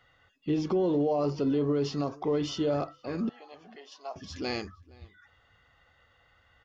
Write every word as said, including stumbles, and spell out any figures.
His goal was the liberation of Croatia and the unification of its land.